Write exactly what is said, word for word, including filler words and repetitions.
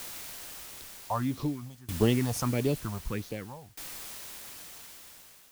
Are you cool with me just bringing in somebody else to replace that role?